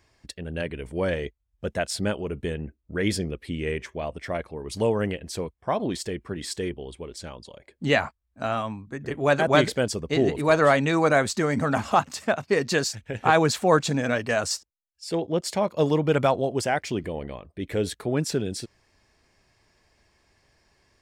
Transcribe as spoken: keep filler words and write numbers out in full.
in a negative way, but that cement would have been raising the pH while the trichlor was lowering it. And so it probably stayed pretty stable is what it sounds like. Yeah. Um, whether, At the whether, expense of the pool. It, of whether I knew what I was doing or not, it just, I was fortunate, I guess. So let's talk a little bit about what was actually going on, because coincidence